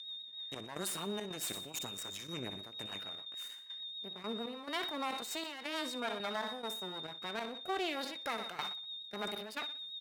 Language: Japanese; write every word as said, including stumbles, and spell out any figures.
いや、丸さんねんですよ。どうしたんですか？じゅうねんも経ってないから。で、番組もね、この後深夜れいじまで生放送だから、残りよじかんか。頑張っていきましょう。